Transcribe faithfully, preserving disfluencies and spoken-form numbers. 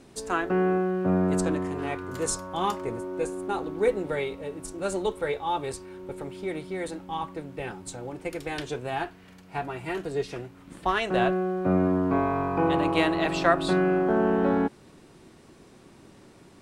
This time, it's going to connect this octave. It's not written very, it doesn't look very obvious, but from here to here is an octave down. So I want to take advantage of that, have my hand position, find that, and again, F sharps.